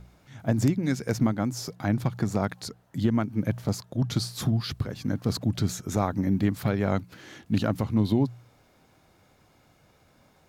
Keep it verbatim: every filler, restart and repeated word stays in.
Ein Segen ist erstmal ganz einfach gesagt, jemandem etwas Gutes zusprechen, etwas Gutes sagen. In dem Fall ja nicht einfach nur so